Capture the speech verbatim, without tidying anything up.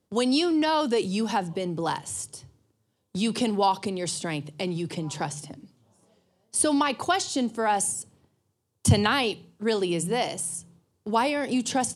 When you know that you have been blessed, you can walk in your strength and you can trust him. So my question for us tonight really is this: why aren't you trusting